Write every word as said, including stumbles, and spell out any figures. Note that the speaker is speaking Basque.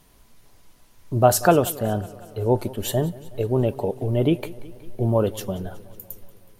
Bazkalostean egokitu zen eguneko unerik umoretsuena.